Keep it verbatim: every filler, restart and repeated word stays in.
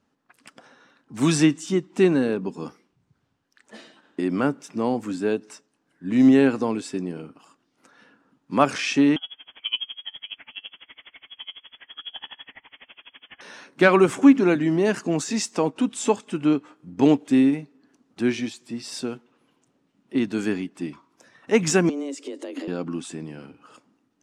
Vous étiez ténèbres, et maintenant vous êtes lumière dans le Seigneur. Marchez, car le fruit de la lumière consiste en toutes sortes de bonté, de justice et de vérité. Examinez ce qui est agréable au Seigneur.